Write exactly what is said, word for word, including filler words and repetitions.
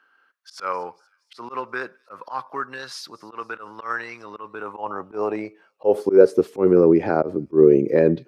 So there's a little bit of awkwardness with a little bit of learning, a little bit of vulnerability. Hopefully that's the formula we have of brewing. And